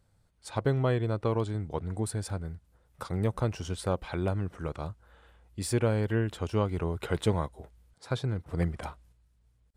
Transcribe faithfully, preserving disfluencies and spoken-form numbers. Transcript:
사백 마일이나 떨어진 먼 곳에 사는 강력한 주술사 발람을 불러다 이스라엘을 저주하기로 결정하고 사신을 보냅니다.